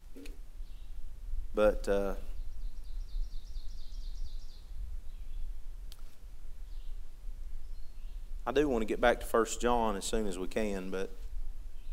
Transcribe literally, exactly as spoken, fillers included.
But uh, I do want to get back to First John as soon as we can, but